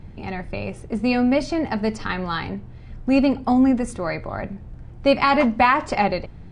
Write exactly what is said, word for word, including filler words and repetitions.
interface is the omission of the timeline, leaving only the storyboard. They've added batch editing,